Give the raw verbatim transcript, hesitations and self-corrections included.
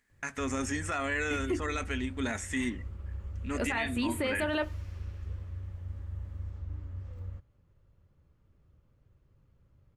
O sea, sin saber sobre la película, sí. No o sea, sí nombre. Sé sobre la...